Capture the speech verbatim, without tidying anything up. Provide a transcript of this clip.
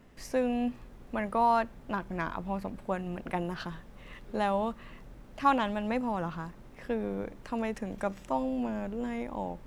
ซึ่งมันก็หนักหนาพอสมควรเหมือนกันนะคะแล้วเท่านั้นมันไม่พอหรอคะคือทำไมถึงกับต้องมาไล่ออก